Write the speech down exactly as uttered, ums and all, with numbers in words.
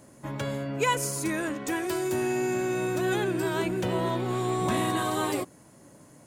Yes, you do.